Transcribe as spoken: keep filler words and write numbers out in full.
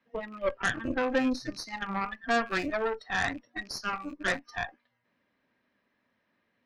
family apartment buildings in Santa Monica were yellow tagged and some red tagged.